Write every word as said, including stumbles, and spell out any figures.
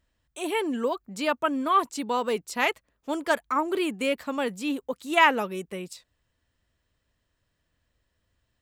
एहन लोक जे अपन नौह चिबबैत छथि हुनकर अङ्गुरी देखि हमर जीह ओकिआए लगैत अछि।